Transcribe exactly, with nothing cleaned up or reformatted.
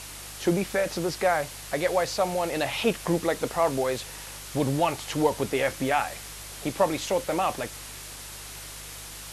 To be fair to this guy, I get why someone in a hate group like the Proud Boys would want to work with the F B I. He probably sought them out like